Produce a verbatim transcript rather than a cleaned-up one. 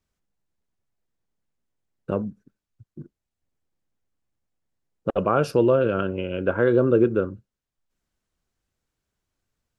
طب طب عاش والله، يعني ده حاجة جامدة جدا.